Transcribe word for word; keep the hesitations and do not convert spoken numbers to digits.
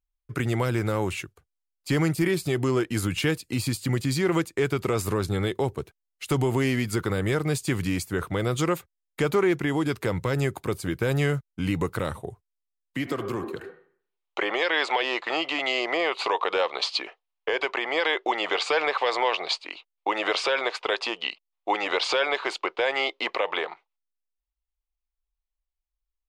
принимали на ощупь. Тем интереснее было изучать и систематизировать этот разрозненный опыт, чтобы выявить закономерности в действиях менеджеров, которые приводят компанию к процветанию либо краху. Питер Друкер. Примеры из моей книги не имеют срока давности. Это примеры универсальных возможностей, универсальных стратегий, универсальных испытаний и проблем.